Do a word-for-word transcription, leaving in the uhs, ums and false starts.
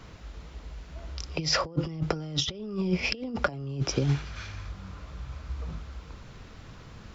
Исходное положение. Фильм комедия.